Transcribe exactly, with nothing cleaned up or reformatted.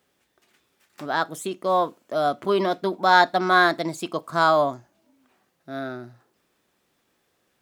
Aku siko uh, puino tu ba tama tani siko kao. Uh.